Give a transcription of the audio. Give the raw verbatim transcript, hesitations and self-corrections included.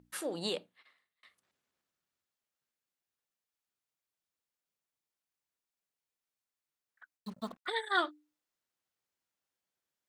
副业。